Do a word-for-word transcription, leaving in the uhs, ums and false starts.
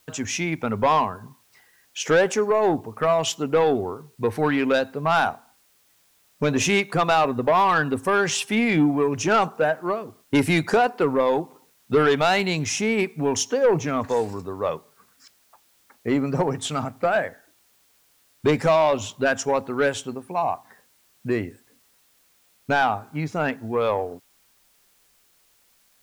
of sheep in a barn, stretch a rope across the door before you let them out. When the sheep come out of the barn, the first few will jump that rope. If you cut the rope, the remaining sheep will still jump over the rope, even though it's not there, because that's what the rest of the flock did. Now, you think, well,